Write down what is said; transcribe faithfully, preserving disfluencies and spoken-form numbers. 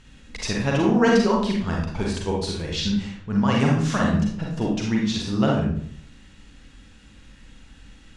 Tim had already occupied the post of observation when my young friend had thought to reach it alone.